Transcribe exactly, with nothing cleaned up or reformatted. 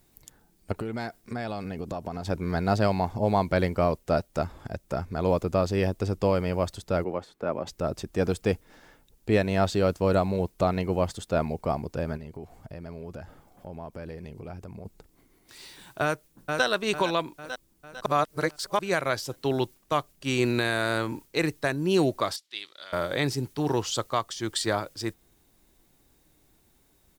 No kyllä me, meillä on niinku tapana se, että me mennään se oma, oman pelin kautta, että, että me luotetaan siihen, että se toimii vastustaja kuin vastustaja vastaan. Sitten tietysti pieniä asioita voidaan muuttaa niinku vastustajan mukaan, mutta ei me, niinku, ei me muuten omaa peliä niinku lähdetä muuttaa. Ää, tällä viikolla vieraissa tullut takkiin ää, erittäin niukasti. Ää, ensin Turussa kaksi yksi ja sitten